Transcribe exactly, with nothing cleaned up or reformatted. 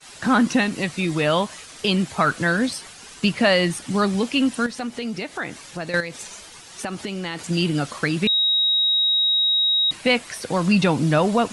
content, if you will, in partners, because we're looking for something different, whether it's something that's meeting a craving fix or we don't know what